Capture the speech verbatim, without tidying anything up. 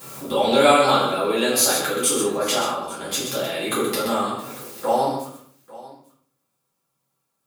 दोंगराळ मार्गा वयल्यान सायकल चलोवपाच्या आव्हानाची तयारी करतना टॉम